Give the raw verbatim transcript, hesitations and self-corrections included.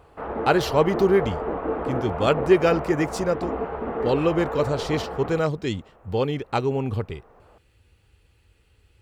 আরে সবই তো রেডি, কিন্তু বার্থডে গার্লকে দেখছি না তো। পল্লবের কথা শেষ হতে না হতেই বনির আগমন ঘটে।